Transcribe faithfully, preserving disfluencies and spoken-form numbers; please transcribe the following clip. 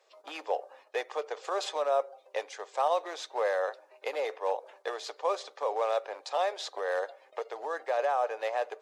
evil. They put the first one up in Trafalgar Square in April. They were supposed to put one up in Times Square, but the word got out and they had to